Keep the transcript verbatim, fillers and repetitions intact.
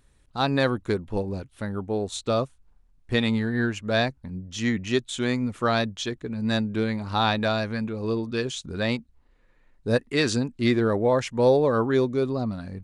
I never could pull that finger bowl stuff, pinning your ears back and jiu-jitsuing the fried chicken and then doing a high dive into a little dish that ain't, that isn't either a wash bowl or a real good lemonade.